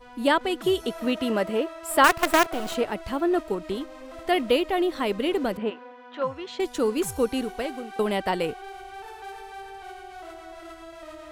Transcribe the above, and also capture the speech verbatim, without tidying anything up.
यापैकी इक्विटीमध्ये साठ हजार तीनशे अठ्ठावन्न कोटी तर डेट आणि हायब्रीडमध्ये चोवीसशे चोवीस कोटी रुपये गुंतवण्यात आले.